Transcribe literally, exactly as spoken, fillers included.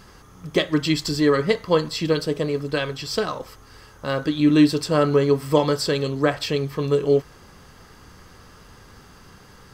get reduced to zero hit points, you don't take any of the damage yourself. Uh, but you lose a turn where you're vomiting and retching from the... Or